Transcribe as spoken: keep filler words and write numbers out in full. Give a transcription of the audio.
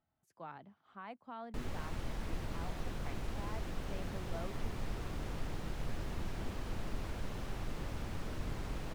Squad, high quality fashion without the price tag. Say hello to